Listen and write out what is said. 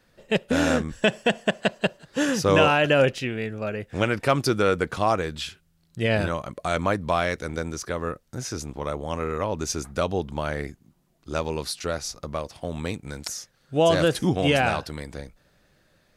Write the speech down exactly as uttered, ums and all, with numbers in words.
Um, so no, I know what you mean, buddy. When it comes to the the cottage, yeah, you know, I, I might buy it and then discover this isn't what I wanted at all. This has doubled my level of stress about home maintenance. Well, so I have two homes yeah. now to maintain.